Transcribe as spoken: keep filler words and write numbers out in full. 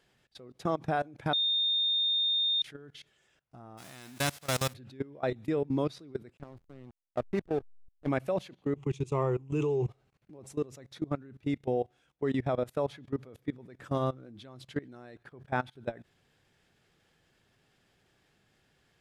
So Tom Patton, pastor of the church, uh, and that's what I love to do. I deal mostly with the counseling uh, people in my fellowship group, which is our little, well, it's little, it's like two hundred people, where you have a fellowship group of people that come, and John Street and I co-pastor that